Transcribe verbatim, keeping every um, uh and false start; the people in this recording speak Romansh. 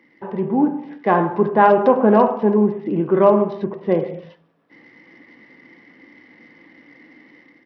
Attributs che han purtau tocanotz a nus il grond success.